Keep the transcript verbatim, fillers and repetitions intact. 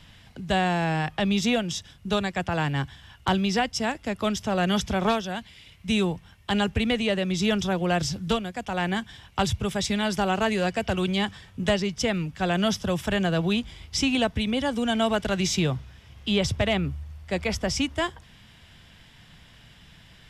d'emissions d'Ona Catalana. El missatge, que consta a la nostra rosa, diu: en el primer dia d'emissions regulars d'Ona Catalana, els professionals de la Ràdio de Catalunya desitgem que la nostra ofrena d'avui sigui la primera d'una nova tradició i esperem que aquesta cita